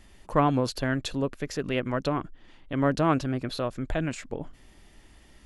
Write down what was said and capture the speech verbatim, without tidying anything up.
Cromwell's turned to look fixedly at Mordaunt, and Mordaunt to make himself impenetrable.